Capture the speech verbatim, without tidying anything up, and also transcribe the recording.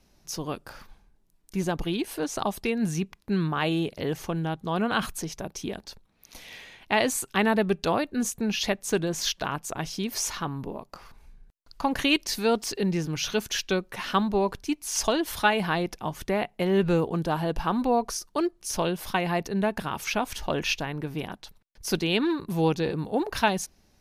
zurück. Dieser Brief ist auf den siebten Mai elfhundertneunundachtzig datiert. Er ist einer der bedeutendsten Schätze des Staatsarchivs Hamburg. Konkret wird in diesem Schriftstück Hamburg die Zollfreiheit auf der Elbe unterhalb Hamburgs und Zollfreiheit in der Grafschaft Holstein gewährt. Zudem wurde im Umkreis